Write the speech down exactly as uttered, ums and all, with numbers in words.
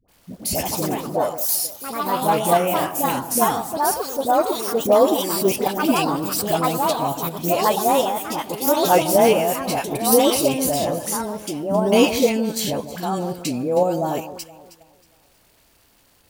Testament quotes. Isaiah floating with the kings on the top of the earth. Isaiah chapter sixty says, nations shall come to your light.